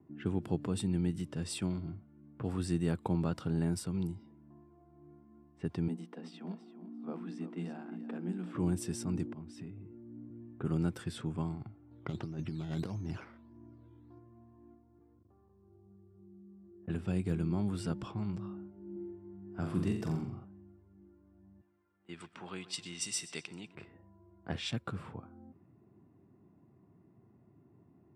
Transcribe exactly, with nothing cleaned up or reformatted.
je vous propose une méditation pour vous aider à combattre l'insomnie. Cette méditation va vous aider à calmer le flot incessant des pensées que l'on a très souvent quand on a du mal à dormir. Elle va également vous apprendre à vous détendre. Et vous pourrez utiliser ces techniques à chaque fois